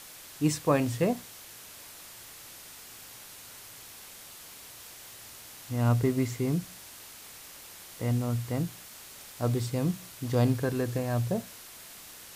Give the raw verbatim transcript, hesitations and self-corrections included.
इस पॉइंट से यहाँ पे भी सेम टेन और टेन। अब इसे हम ज्वाइन कर लेते हैं यहाँ पे।